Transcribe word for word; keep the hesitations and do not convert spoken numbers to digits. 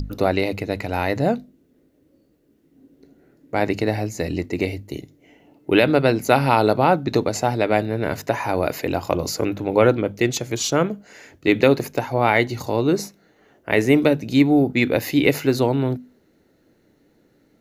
برضو عليها كده كالعادة. بعد كده هلزق الاتجاه التاني، ولما بلزقها على بعض بتبقى سهلة بقى ان انا افتحها واقفلها. خلاص انتوا مجرد ما بتنشف الشمع بتبدأوا تفتحوها عادي خالص. عايزين بقى تجيبوا بيبقى فيه قفل صغنن